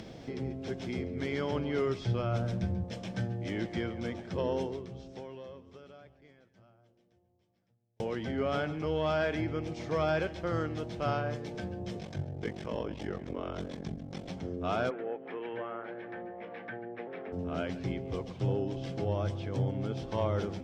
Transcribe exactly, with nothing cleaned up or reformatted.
To keep me on your side, you give me cause for love that I can't hide. For you I know I'd even try to turn the tide, because you're mine. I walk the line, I keep a close watch on this heart of